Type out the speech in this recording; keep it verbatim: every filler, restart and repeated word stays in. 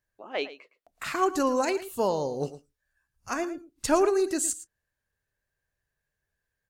Like? How delightful! I'm totally dis-